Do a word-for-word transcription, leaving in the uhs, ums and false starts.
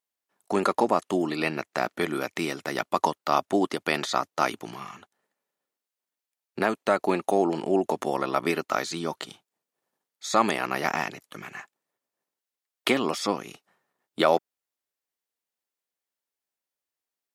Kuinka kova tuuli lennättää pölyä tieltä ja pakottaa puut ja pensaat taipumaan. Näyttää kuin koulun ulkopuolella virtaisi joki, sameana ja äänettömänä. Kello soi ja op-